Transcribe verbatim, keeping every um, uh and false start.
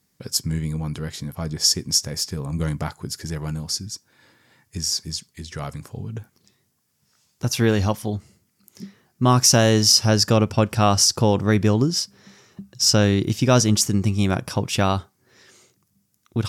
that's moving in one direction. If I just sit and stay still, I'm going backwards because everyone else is is is is driving forward. That's really helpful. Mark Sayers has got a podcast called Rebuilders. So if you guys are interested in thinking about culture, would